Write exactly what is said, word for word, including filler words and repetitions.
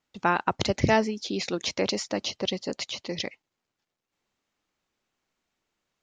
dva a předchází číslu čtyři sta čtyřicet čtyři.